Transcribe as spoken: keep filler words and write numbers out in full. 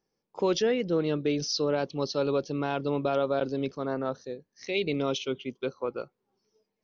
کجای دنیا به این سرعت مطالبات مردمو برآورده میکنن آخه؟ خیلی ناشکرید به خدا.